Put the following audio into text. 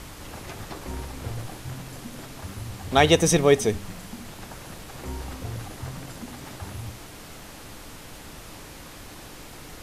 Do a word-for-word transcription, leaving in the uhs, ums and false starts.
Najděte si dvojici.